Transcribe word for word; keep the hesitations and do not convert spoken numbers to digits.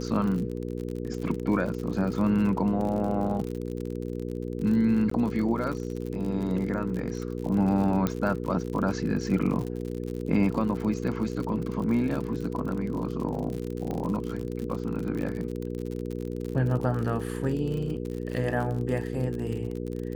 son estructuras, o sea, son como mmm, como figuras eh, grandes, como estatuas, por así decirlo. Eh, cuando fuiste, fuiste con tu familia, fuiste con amigos o, o no sé, ¿qué pasó en ese viaje? Bueno, cuando fui era un viaje de